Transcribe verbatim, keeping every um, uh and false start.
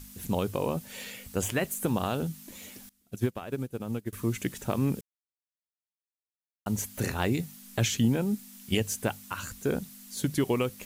ist Neubauer. Das letzte Mal, als wir beide miteinander gefrühstückt haben, waren es drei erschienen. Jetzt der achte Südtiroler